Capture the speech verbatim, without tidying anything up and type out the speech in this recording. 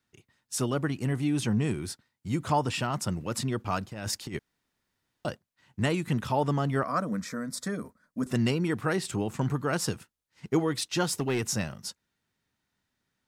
Celebrity interviews or news, you call the shots on what's in your podcast queue. But now you can call them on your auto insurance too with the Name Your Price tool from Progressive. It works just the way it sounds.